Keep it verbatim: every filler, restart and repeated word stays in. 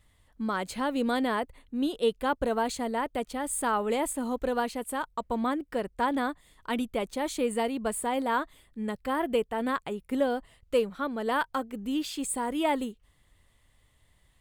माझ्या विमानात मी एका प्रवाशाला त्याच्या सावळ्या सहप्रवाशाचा अपमान करताना आणि त्याच्या शेजारी बसायला नकार देताना ऐकलं तेव्हा मला अगदी शिसारी आली.